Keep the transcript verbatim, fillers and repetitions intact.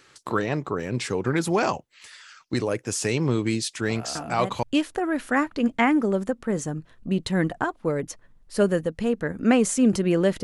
grand grandchildren as well. We like the same movies, drinks, uh, alcohol. If the refracting angle of the prism be turned upwards so that the paper may seem to be lifted